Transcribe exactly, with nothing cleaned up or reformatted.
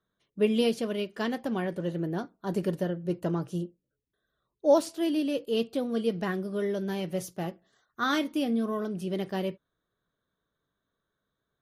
വെള്ളിയാഴ്ച വരെ കനത്ത മഴ തുടരുമെന്ന് അധികൃതർ വ്യക്തമാക്കി. ഓസ്ട്രേലിയയിലെ ഏറ്റവും വലിയ ബാങ്കുകളിലൊന്നായ വെസ്റ്റ്പാക് ആയിരത്തി അഞ്ഞൂറോളം ജീവനക്കാരെ